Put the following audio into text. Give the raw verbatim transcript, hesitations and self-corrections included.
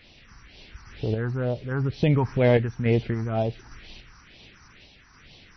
So there's a there's a single flare I just made for you guys.